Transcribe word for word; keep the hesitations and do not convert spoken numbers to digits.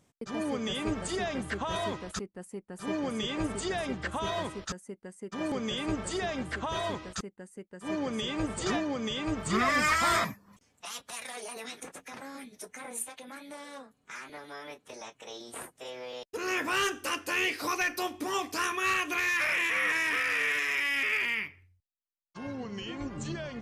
祝您健康，祝您健康，祝您健康，祝您祝您健康。Eh, perro, ya levanta tu carrón, tu carro se está quemando. Ah, no mames, te la creíste, güey. ¡Levántate, hijo de tu puta madre!